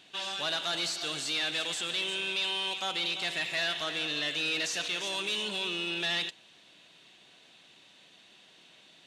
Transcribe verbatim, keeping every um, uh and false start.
ولقد استهزئ برسل من قبلك فحاق بالذين سخروا منهم ما